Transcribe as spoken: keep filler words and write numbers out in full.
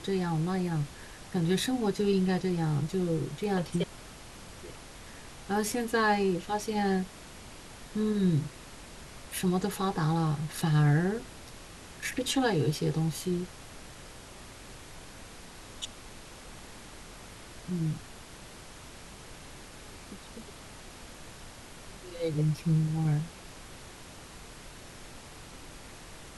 这样那样，感觉生活就应该这样，就这样挺。然后现在发现，嗯，什么都发达了，反而失去了有一些东西。嗯，对，人情味儿。